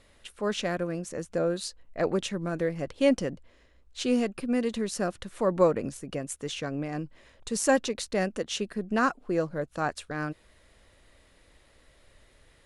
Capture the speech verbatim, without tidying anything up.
foreshadowings as those at which her mother had hinted, she had committed herself to forebodings against this young man to such extent that she could not wheel her thoughts round